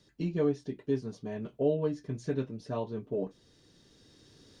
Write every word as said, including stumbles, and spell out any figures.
Egoistic businessmen always consider themselves important.